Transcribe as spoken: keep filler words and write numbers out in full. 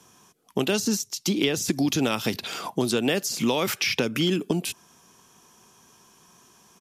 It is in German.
Und das ist die erste gute Nachricht. Unser Netz läuft stabil und